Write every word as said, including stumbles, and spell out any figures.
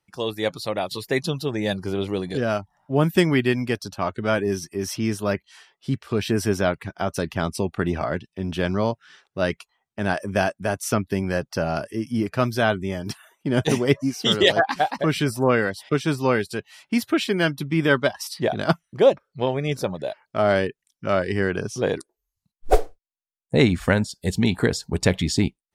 close the episode out. So stay tuned till the end because it was really good. Yeah. One thing we didn't get to talk about is is he's like he pushes his out, outside counsel pretty hard in general. Like, and I, that that's something that uh, it, it comes out at the end. You know, the way he sort of yeah. like pushes lawyers, pushes lawyers to he's pushing them to be their best. Yeah. You know? Good. Well, we need some of that. All right. All right. Here it is. Later. Hey, friends. It's me, Chris, with TechGC.